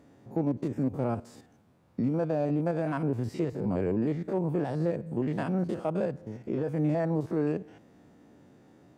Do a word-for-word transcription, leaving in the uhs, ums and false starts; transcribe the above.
نكونوا متفقين كراسي. لماذا لماذا نعملوا في السياسة المغربية؟ وليش نكونوا في الأحزاب؟ وليش نعملوا انتخابات إذا في النهاية نوصلوا